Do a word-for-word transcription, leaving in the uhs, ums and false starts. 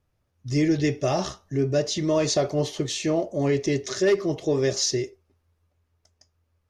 Dès le départ, le bâtiment et sa construction ont été très controversés.